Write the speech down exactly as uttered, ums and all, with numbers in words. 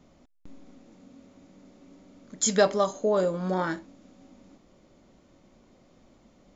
у тебя плохое ума